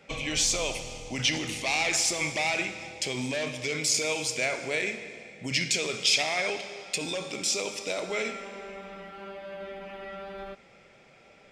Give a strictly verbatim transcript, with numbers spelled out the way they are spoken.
Of yourself, would you advise somebody to love themselves that way? Would you tell a child to love themselves that way?